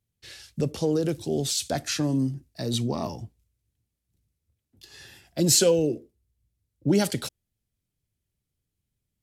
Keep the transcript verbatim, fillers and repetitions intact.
the political spectrum as well. And so we have to